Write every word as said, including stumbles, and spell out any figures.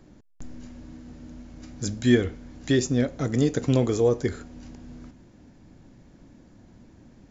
сбер песня огней так много золотых